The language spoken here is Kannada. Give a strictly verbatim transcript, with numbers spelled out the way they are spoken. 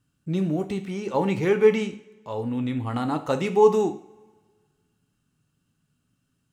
ನಿಮ್ ಒ ಟಿ ಪಿ ಅವನಿಗೆ ಹೇಳ್ಬೇಡಿ, ಅವನು ನಿಮ್ ಹಣನ ಕದಿಬೋದು.